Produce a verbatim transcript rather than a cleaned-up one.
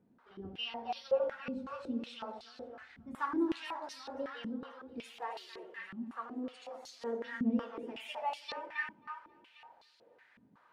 You know, and there are interesting shots. Someone who's just not being able to describe it. Someone who's just uh, being very satisfied right now.